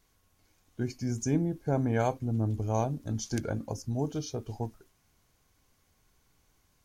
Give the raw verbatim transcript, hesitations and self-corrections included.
Durch die semipermeable Membran entsteht ein osmotischer Druck.